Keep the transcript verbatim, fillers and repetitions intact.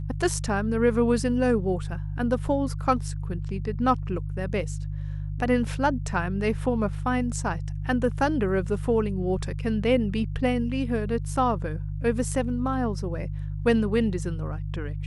At this time the river was in low water, and the falls consequently did not look their best, but in flood time they form a fine sight, and the thunder of the falling water can then be plainly heard at Tsavo, over seven miles away, when the wind is in the right direction.